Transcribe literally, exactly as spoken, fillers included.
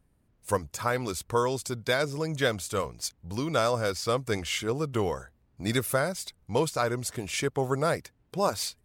From timeless pearls to dazzling gemstones, Blue Nile has something she'll adore. Need it fast? Most items can ship overnight. Plus,